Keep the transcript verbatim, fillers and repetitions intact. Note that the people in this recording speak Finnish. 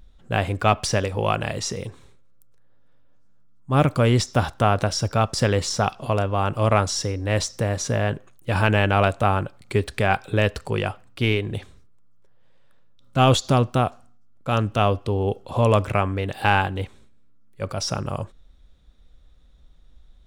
näihin kapselihuoneisiin. Marko istahtaa tässä kapselissa olevaan oranssiin nesteeseen ja häneen aletaan kytkeä letkuja kiinni. Taustalta kantautuu hologrammin ääni, joka sanoo: